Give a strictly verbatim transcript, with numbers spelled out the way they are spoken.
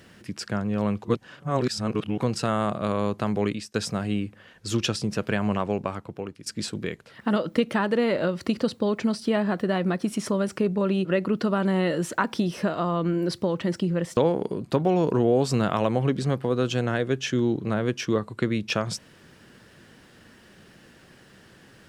nielen Alexandru, dokonca uh, tam boli isté snahy zúčastniť sa priamo na voľbách ako politický subjekt. Áno, tie kádre v týchto spoločnostiach a teda aj v Matici slovenskej boli rekrutované z akých um, spoločenských vrstiev? To, to bolo rôzne, ale mohli by sme povedať, že najväčšiu, najväčšiu ako keby časť